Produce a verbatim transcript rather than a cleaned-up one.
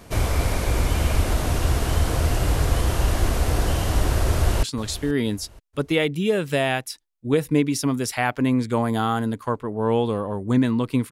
Personal experience, but the idea that with maybe some of this happenings going on in the corporate world, or, or women looking